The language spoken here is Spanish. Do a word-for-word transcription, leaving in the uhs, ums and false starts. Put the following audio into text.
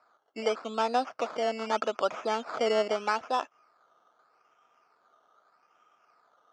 Los humanos poseen una proporción cerebro-masa